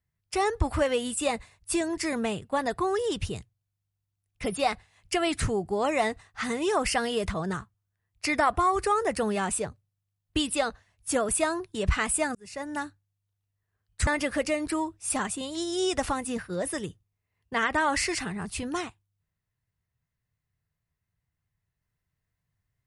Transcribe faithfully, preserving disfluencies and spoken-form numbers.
真不愧为一件精致美观的工艺品。可见这位楚国人很有商业头脑，知道包装的重要性，毕竟酒香也怕巷子深呢。将这颗珍珠小心翼翼地放进盒子里，拿到市场上去卖。